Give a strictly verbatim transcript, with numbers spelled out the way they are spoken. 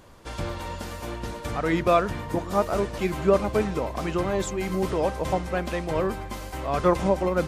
আৰু এইবাৰ প্ৰকাশ আৰক্ষীৰ বৃহৎ সাফল্য আমি জনাই আছোঁ এই মুহূৰ্তত অসম প্ৰাইম টাইমৰ দৰ্শকসকলৰ